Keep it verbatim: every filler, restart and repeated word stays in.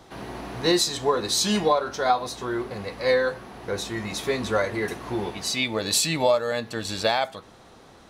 This is where the seawater travels through, and the air goes through these fins right here to cool. You can see where the seawater enters is after